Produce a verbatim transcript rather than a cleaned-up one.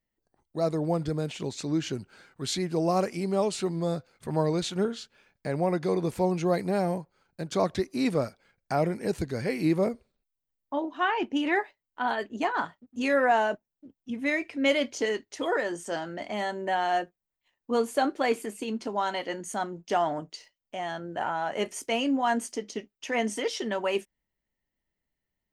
rather one-dimensional solution. Received a lot of emails from uh, from our listeners and want to go to the phones right now and talk to Eva out in Ithaca. Hey, Eva. Oh, hi, Peter. Uh, yeah, you're uh, you're very committed to tourism, and uh, well, some places seem to want it and some don't. And uh, if Spain wants to, to transition away